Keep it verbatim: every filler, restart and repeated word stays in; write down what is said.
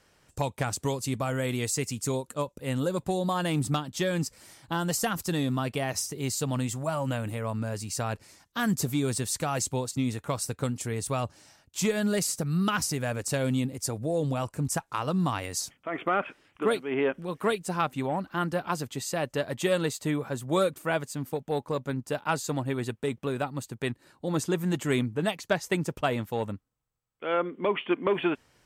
Podcast brought to you by Radio City Talk up in Liverpool. My name's Matt Jones, and this afternoon my guest is someone who's well known here on Merseyside and to viewers of Sky Sports News across the country as well. Journalist, massive Evertonian. It's a warm welcome to Alan Myers. Thanks, Matt. Good great, to be here. Well, great to have you on. And uh, as I've just said, uh, a journalist who has worked for Everton Football Club, and uh, as someone who is a big blue, that must have been almost living the dream. The next best thing to playing for them. Um, most of, most of the